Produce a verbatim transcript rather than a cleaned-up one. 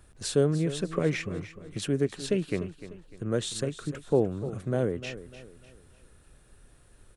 The ceremony of separation is with the Kosekin, the most sacred form of marriage.